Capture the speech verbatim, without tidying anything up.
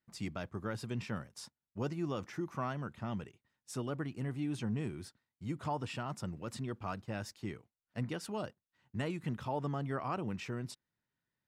to you by Progressive Insurance. Whether you love true crime or comedy, celebrity interviews or news, you call the shots on what's in your podcast queue. And guess what? Now you can call them on your auto insurance.